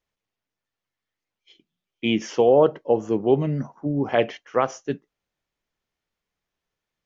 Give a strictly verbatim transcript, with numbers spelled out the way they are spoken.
He thought of the woman who had trusted